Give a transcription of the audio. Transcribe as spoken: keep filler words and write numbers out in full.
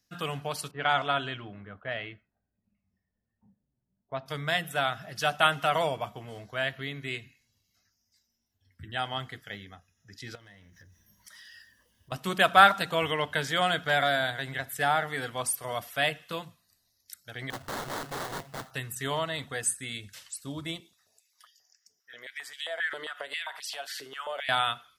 non posso tirarla alle lunghe, ok? Quattro e mezza è già tanta roba comunque, eh? Quindi finiamo anche prima, decisamente. Battute a parte, colgo l'occasione per ringraziarvi del vostro affetto, per ringraziarvi dell'attenzione in questi studi. Il mio desiderio e la mia preghiera che sia il Signore a